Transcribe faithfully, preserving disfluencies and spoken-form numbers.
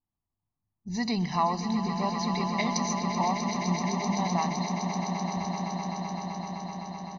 Siddinghausen gehört zu den ältesten Orten im Thüringer Land.